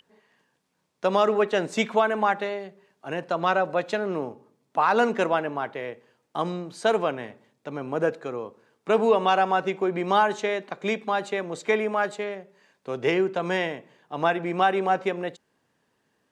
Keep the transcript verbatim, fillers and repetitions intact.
તમારું વચન શીખવાને માટે અને તમારા વચનનું પાલન કરવાને માટે અમ સર્વને તમે મદદ કરો. પ્રભુ, અમારામાંથી કોઈ બીમાર છે, તકલીફમાં છે, મુશ્કેલીમાં છે, તો દેવ તમે અમારી બીમારીમાંથી અમને